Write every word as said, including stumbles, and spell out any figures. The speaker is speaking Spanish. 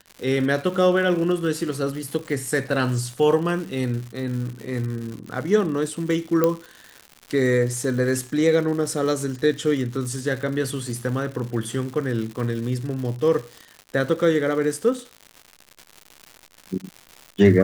Eh, me ha tocado ver algunos, no sé si los has visto, que se transforman en, en, en avión, ¿no? Es un vehículo que se le despliegan unas alas del techo y entonces ya cambia su sistema de propulsión con el, con el mismo motor. ¿Te ha tocado llegar a ver estos? Llegué